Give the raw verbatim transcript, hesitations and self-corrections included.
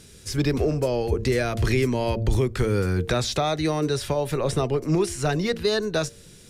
Mit dem Umbau der Bremer Brücke. Das Stadion des VfL Osnabrück muss saniert werden. Das